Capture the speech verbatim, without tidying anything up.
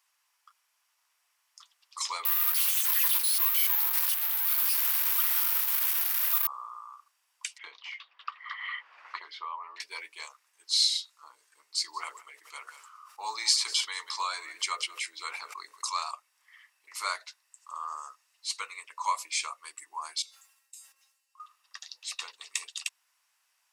clever social uh, pitch. Okay, so I'm going to read that again. It's uh, and see what I would make it better. All these tips may imply that your jobs don't reside heavily in the cloud. In fact, uh, spending it in a coffee shop may be wiser. Spending it